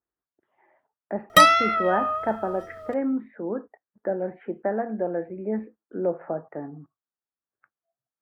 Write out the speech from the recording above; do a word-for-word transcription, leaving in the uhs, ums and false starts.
Està situat cap a l'extrem sud de l'arxipèlag de les illes Lofoten.